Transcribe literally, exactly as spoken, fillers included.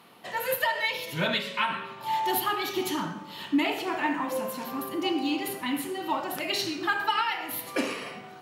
Das ist er nicht! Hör mich an! Das habe ich getan. Matthew hat einen Aufsatz verfasst, in dem jedes einzelne Wort, das er geschrieben hat, wahr ist.